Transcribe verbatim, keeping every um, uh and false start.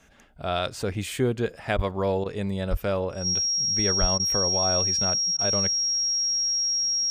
Uh, so he should have a role in the N F L and be around for a while. He's not, I don't